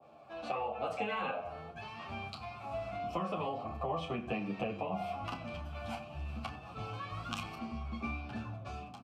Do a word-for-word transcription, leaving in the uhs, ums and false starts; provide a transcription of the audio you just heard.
So let's get at it. First of all, of course, we take the tape off.